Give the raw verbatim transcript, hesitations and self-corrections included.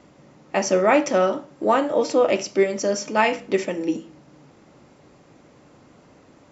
As a writer, one also experiences life differently.